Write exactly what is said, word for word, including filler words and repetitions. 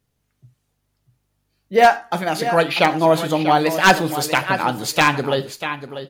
Yeah, I think that's yeah, a great shout. Norris was on my list, as was Verstappen, understandably. understandably.